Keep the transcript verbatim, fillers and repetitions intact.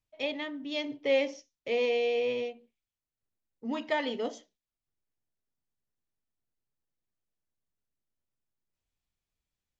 en ambientes eh, muy cálidos.